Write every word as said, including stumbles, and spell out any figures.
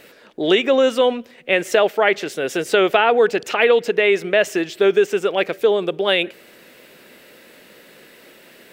Legalism and self-righteousness. And so if I were to title today's message, though this isn't like a fill in the blank,